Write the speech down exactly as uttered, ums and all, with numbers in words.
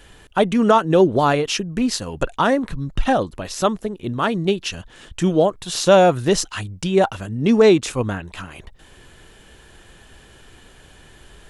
I do not know why it should be so, but I am compelled by something in my nature to want to serve this idea of a new age for mankind.